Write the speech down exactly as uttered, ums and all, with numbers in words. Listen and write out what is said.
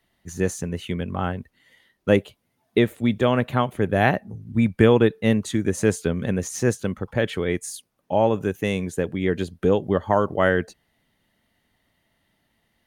exists in the human mind. Like, if we don't account for that, we build it into the system, and the system perpetuates all of the things that we are just built. We're hardwired.